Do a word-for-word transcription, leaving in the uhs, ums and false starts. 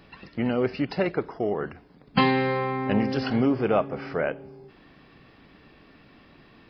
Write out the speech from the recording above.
You know, if you take a chord and you just move it up a fret,